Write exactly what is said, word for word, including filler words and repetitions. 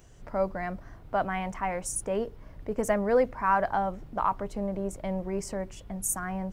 program, but my entire state, because I'm really proud of the opportunities in research and science